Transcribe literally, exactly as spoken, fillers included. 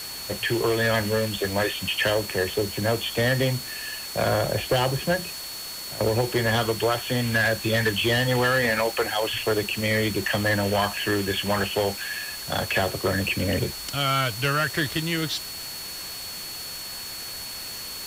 have two early-on rooms and licensed childcare. So it's an outstanding uh, establishment. Uh, we're hoping to have a blessing at the end of January, an open house for the community to come in and walk through this wonderful uh, Catholic learning community. Uh, Director, can you explain